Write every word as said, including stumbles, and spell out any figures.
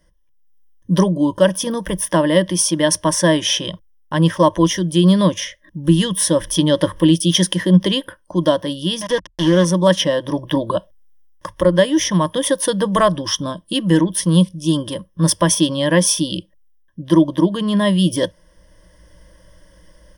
Другую картину представляют из себя спасающие. Они хлопочут день и ночь, бьются в тенетах политических интриг, куда-то ездят и разоблачают друг друга. К продающим относятся добродушно и берут с них деньги на спасение России. Друг друга ненавидят.